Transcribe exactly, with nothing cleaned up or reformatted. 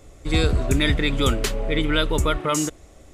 Grinnell trick zone. It is block opened from the